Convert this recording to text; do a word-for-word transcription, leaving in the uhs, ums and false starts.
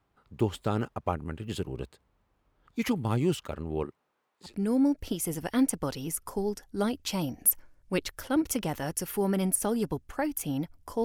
دوستانہٕ اپارٹمنٹٕچ ضرورت۔ یہ چھ مایوس کرن وول۔ Abnormal pieces of antibodies called light chains, which clump together to form an insoluble protein called